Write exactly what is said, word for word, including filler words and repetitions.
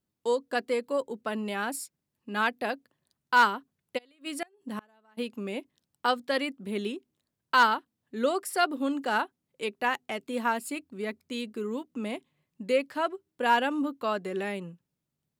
ओ कतेको उपन्यास, नाटक आ टेलीविजन धारावाहिकमे अवतरित भेलीह आ लोकसभ हुनका एकटा ऐतिहासिक व्यक्तिक रूपमे देखब प्रारम्भ कऽ देलनि।